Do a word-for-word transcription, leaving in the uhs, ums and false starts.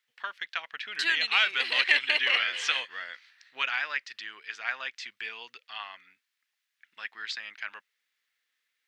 perfect opportunity. opportunity. I've been looking to do it. So right. what I like to do is I like to build, um, like we were saying, kind of a